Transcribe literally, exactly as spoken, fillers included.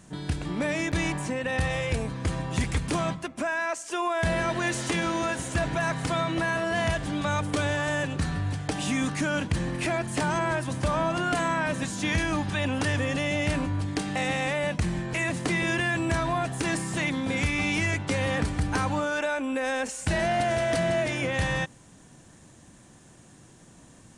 Maybe today you could put the past away. I wish you would step back from that ledge, my friend. You could cut ties with all the lies that you've been living in. And if you did not want to see me again, I would understand.